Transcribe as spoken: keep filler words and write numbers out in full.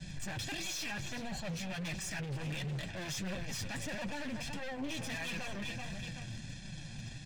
Zapiśniacy chodziłam jak sam wojenny. Myśmy spacerowali przy ulicy.